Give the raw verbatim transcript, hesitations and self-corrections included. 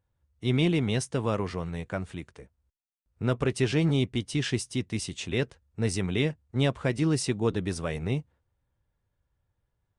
имели место вооруженные конфликты. На протяжении пяти-шести тысяч лет на Земле не обходилось и года без войны,